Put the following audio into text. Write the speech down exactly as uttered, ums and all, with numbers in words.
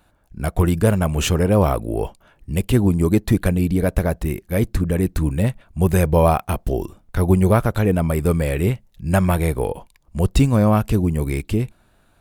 na kũringana na mũcorere waguo nĩ kĩgunyũ gĩtuĩkanĩirie gatagatĩ ga itunda rĩtune mũthemba wa apple. Kagunyũ gaka karĩ na maitho merĩ na magego. Mũting'oe wa kĩgunyũ gĩkĩ